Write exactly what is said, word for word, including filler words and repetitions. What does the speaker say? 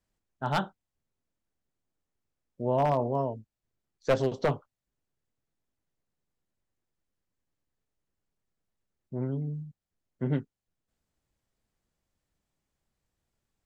Ajá. Wow, wow. Se asustó. Mm, ujú.